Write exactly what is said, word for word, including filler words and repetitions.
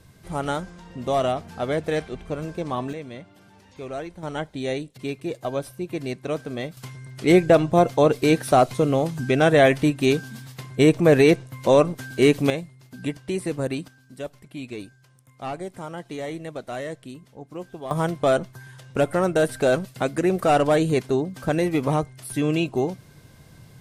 थाना द्वारा अवैध रेत उत्खनन के मामले में केवलारी थाना टीआई के के अवस्थी के नेतृत्व में एक डंपर और एक सात सौ नौ बिना रॉयल्टी के, एक में रेत और एक में गिट्टी से भरी जब्त की गई। आगे थाना टीआई ने बताया कि उपरोक्त वाहन पर प्रकरण दर्ज कर अग्रिम कार्रवाई हेतु खनिज विभाग सिवनी को